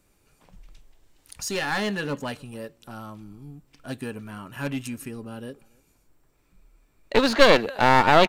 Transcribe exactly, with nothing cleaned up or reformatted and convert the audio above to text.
So yeah, I ended up liking it um, a good amount. How did you feel about it? It was good. Uh, I like